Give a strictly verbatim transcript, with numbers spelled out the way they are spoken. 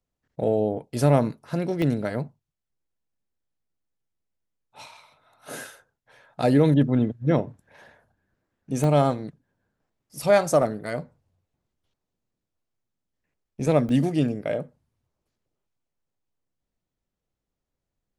어, 이 사람 한국인인가요? 아, 이런 기분이군요. 이 사람 서양 사람인가요? 이 사람 미국인인가요?